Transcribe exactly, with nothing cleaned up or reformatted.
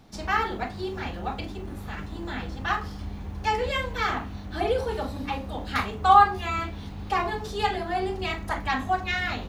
ใช่ป่ะหรือว่าที่ใหม่หรือว่าเป็นที่ปรึกษาที่ใหม่ใช่ป่ะแกก็ยังแบบเฮ้ยได้คุยกับคุณไอโกะผ่านไอต้นไงแกไม่ต้องเครียดเลยเว้ยเรื่องนี้จัดการโคตรง่าย